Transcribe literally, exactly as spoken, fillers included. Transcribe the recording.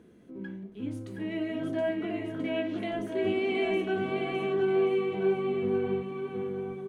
Ist für dein mögliches Leben